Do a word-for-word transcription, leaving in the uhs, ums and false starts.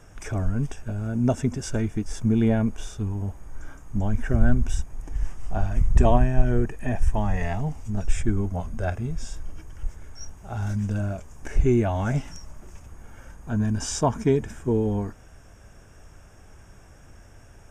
current, uh, nothing to say if it's milliamps or microamps. Uh, diode F I L, not sure what that is, and uh, P I, and then a socket for